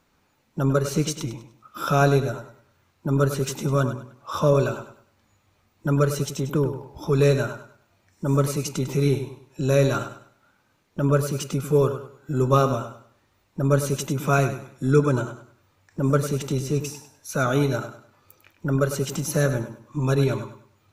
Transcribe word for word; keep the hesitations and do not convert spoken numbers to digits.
Number sixty, Khalida. Number sixty-one, Khawla. Number sixty-two, Khulela. Number sixty-three, Layla. Number sixty-four, Lubaba. Number sixty-five, Lubna. Number sixty-six, Saida. Number sixty-seven, Maryam.